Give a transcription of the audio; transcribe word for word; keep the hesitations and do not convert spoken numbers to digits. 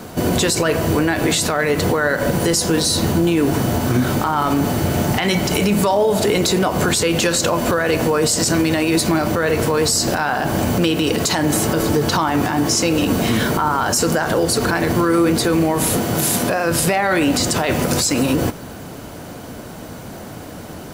just like when Nightwish started, where this was new. Mm-hmm. um, and it, it evolved into not per se just operatic voices. I mean, I use my operatic voice uh, maybe a tenth of the time I'm singing. Mm-hmm. uh, so that also kind of grew into a more f- uh, varied type of singing.